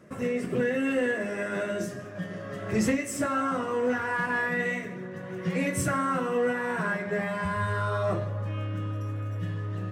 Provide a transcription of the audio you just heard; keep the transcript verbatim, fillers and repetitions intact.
These blues, 'cause it's alright, it's alright now.